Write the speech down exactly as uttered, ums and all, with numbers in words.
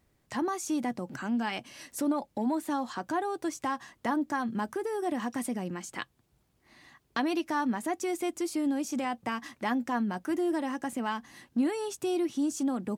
魂だと考え、その重さを測ろうとしたダンカン・マクドゥーガル博士がいました。アメリカ・マサチューセッツ州の医師であったダンカン・マクドゥーガル博士は、入院している瀕死のろっ